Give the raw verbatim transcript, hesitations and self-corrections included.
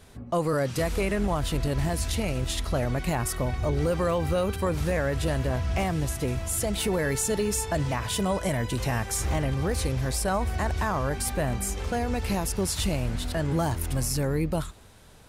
Over a decade in Washington has changed Claire McCaskill. A liberal vote for their agenda. Amnesty, sanctuary cities, a national energy tax, and enriching herself at our expense. Claire McCaskill's changed and left Missouri behind.